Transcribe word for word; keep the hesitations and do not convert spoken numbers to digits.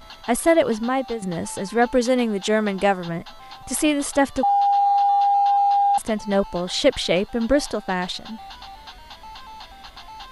I said it was my business, as representing the German government, to see the stuff to Constantinople shipshape in Bristol fashion.